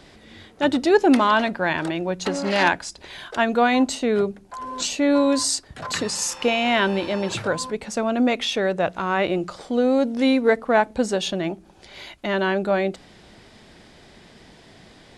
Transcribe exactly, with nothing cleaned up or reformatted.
Now to do the monogramming, which is next, I'm going to choose to scan the image first because I want to make sure that I include the rickrack positioning, and I'm going to